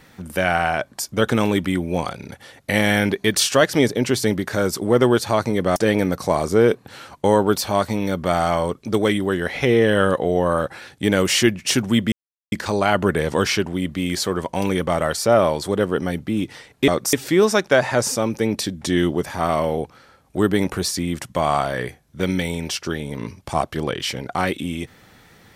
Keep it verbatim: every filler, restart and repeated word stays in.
that there can only be one. And it strikes me as interesting because whether we're talking about staying in the closet or we're talking about the way you wear your hair or, you know, should should we be collaborative or should we be sort of only about ourselves, whatever it might be, it, it feels like that has something to do with how we're being perceived by the mainstream population, that is